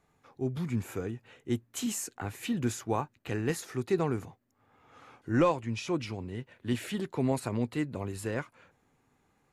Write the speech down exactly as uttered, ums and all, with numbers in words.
au bout d'une feuille et tisse un fil de soie qu'elle laisse flotter dans le vent. Lors d'une chaude journée, les fils commencent à monter dans les airs